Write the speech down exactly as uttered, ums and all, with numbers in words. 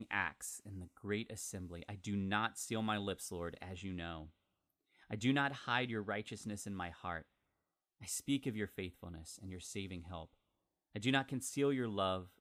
acts in the great assembly. I do not seal my lips, Lord, as you know. I do not hide your righteousness in my heart. I speak of your faithfulness and your saving help. I do not conceal your love